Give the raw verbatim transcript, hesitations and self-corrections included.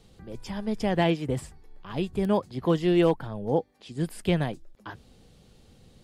めちゃめちゃ大事です。相手の自己重要感を傷つけない。